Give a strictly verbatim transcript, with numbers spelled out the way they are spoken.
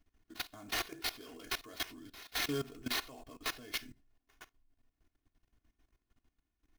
and Fitchville express routes serve this stop of the station.